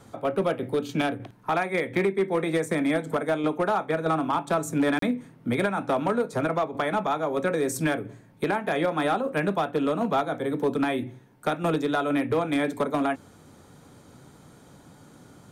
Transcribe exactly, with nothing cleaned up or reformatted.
పట్టుబట్టి కూర్చున్నారు. అలాగే టీడీపీ పోటీ చేసే నియోజకవర్గాల్లో కూడా అభ్యర్థులను మార్చాల్సిందేనని మిగిలిన తమ్ముళ్లు చంద్రబాబు పైన బాగా ఒత్తిడి తెస్తున్నారు. ఇలాంటి అయోమయాలు రెండు పార్టీల్లోనూ బాగా పెరిగిపోతున్నాయి. కర్నూలు జిల్లాలోని డోన్ నియోజకవర్గం లాంటి